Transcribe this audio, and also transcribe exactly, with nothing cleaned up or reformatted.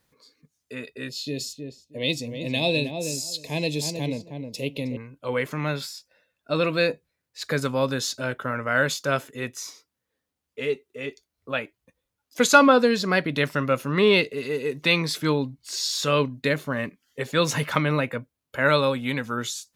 it, it's just, just amazing. amazing. And now that now it's kind of just kind of kind of taken away from us a little bit because of all this uh, coronavirus stuff, it's it it like for some others it might be different, but for me, it, it, it, things feel so different. It feels like I'm in like a parallel universe